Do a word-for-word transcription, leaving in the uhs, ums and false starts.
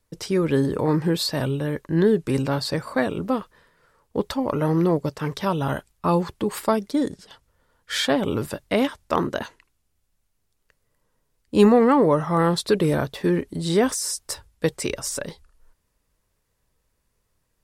teori om hur celler nybildar sig själva och talar om något han kallar autofagi, självätande. I många år har han studerat hur jäst beter sig.